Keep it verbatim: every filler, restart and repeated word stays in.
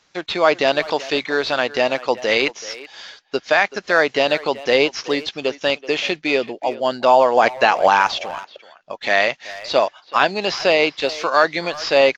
They're two identical figures and identical dates. The fact that they're identical dates leads me to think this should be a, a one dollar like that last one. Okay, so I'm going to say, just for argument's sake,